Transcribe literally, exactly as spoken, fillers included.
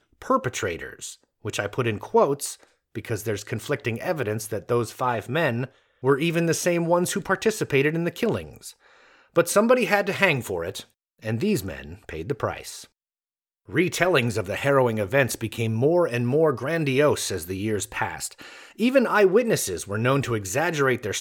perpetrators, which I put in quotes because there's conflicting evidence that those five men were even the same ones who participated in the killings. But somebody had to hang for it, and these men paid the price. Retellings of the harrowing events became more and more grandiose as the years passed. Even eyewitnesses were known to exaggerate their